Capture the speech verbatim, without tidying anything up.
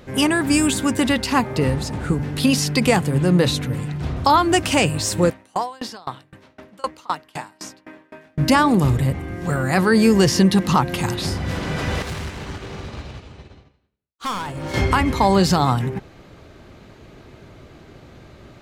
Interviews with the detectives who pieced together the mystery. On the Case with Paul Ezon, the podcast. Download it wherever you listen to podcasts. Hi, I'm Paul Ezon.